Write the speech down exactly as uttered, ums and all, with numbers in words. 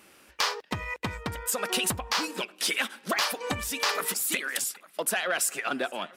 It's on the case, but we don't care. Rap for Uzi, I'm for serious. I'll take a rescue on that one.